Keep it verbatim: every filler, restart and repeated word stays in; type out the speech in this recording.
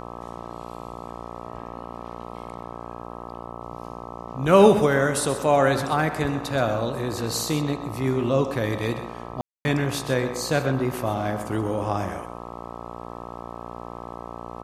Nowhere, so far as I can tell, is a scenic view located on Interstate seventy-five through Ohio.